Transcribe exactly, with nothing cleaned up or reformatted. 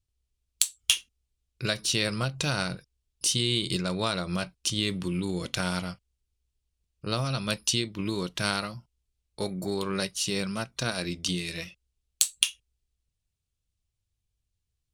Lacet matar tye i lawala ma tye blue otara. Lawala ma tye blue otara oguro lacet matar i dyere.